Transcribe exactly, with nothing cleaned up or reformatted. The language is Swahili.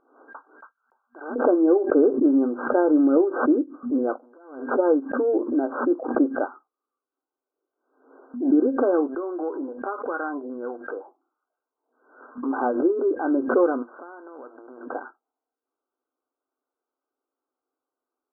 Sahani nyeupe yenye mstari mweusi ni ya kugawa chai tu na si kupika. Birika ya udongo imepakwa rangi nyeupe. Mhadhiri amechora mfano wa birika.